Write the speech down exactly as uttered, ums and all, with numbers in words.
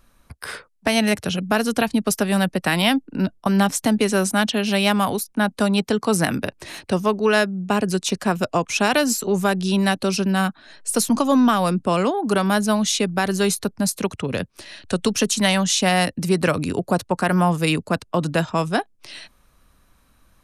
Panie redaktorze, bardzo trafnie postawione pytanie. Na wstępie zaznaczę, że jama ustna to nie tylko zęby. To w ogóle bardzo ciekawy obszar z uwagi na to, że na stosunkowo małym polu gromadzą się bardzo istotne struktury. To tu przecinają się dwie drogi, układ pokarmowy i układ oddechowy.